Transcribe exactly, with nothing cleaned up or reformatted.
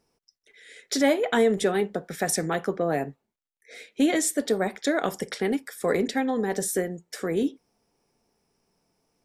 Today I am joined by Professor Michael Boehm. He is the director of the Clinic for Internal Medicine three